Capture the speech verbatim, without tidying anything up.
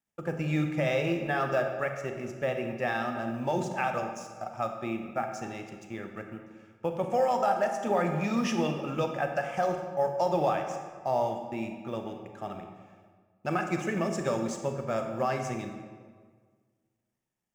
Look at the U K, now that Brexit is bedding down and most adults have been vaccinated here in Britain. But before all that, let's do our usual look at the health or otherwise of the global economy. Now, Matthew, three months ago, we spoke about rising in